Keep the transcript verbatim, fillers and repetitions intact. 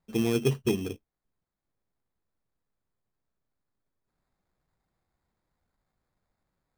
como de costumbre.